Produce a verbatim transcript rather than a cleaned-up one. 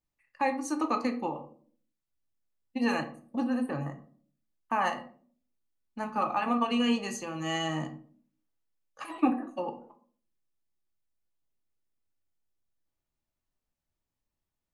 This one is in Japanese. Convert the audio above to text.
怪物とか結構いいじゃない。怪物ですよね。はい。なんか、あれもノリがいいですよね。怪物結構